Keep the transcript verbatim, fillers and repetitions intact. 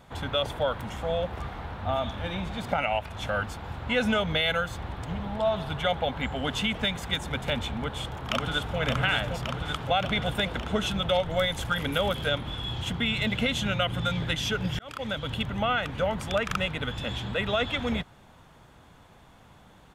to thus far control, um, and he's just kind of off the charts. He has no manners. He loves to jump on people, which he thinks gets him attention, which up to this point it has. A lot of people think that pushing the dog away and screaming no at them should be indication enough for them that they shouldn't jump on them. But keep in mind, dogs like negative attention. They like it when you